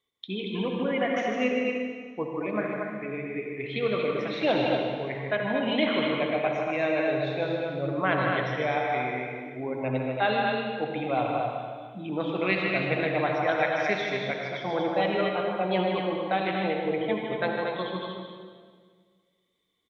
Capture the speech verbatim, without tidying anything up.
que no pueden acceder por problemas de, de, de geolocalización, por estar muy lejos de la capacidad de atención normal, ya sea eh, gubernamental o privada. Y no solo eso, también la capacidad de acceso, de acceso monetario a tratamientos tales como, por ejemplo, tan costosos